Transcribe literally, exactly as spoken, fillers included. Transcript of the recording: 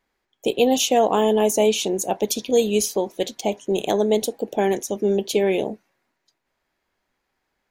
The inner shell ionizations are particularly useful for detecting the elemental components of a material.